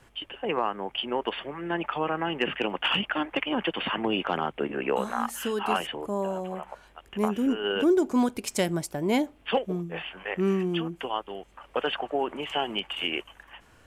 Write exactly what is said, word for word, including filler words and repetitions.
自体はあの昨日とそんなに変わらないんですけども、体感的にはちょっと寒いかなというような、あそうですか、はい、そういった空模様になってます、ね、どん、どんどん曇ってきちゃいましたね。そうですね、うん、ちょっとあの私ここ にさんにち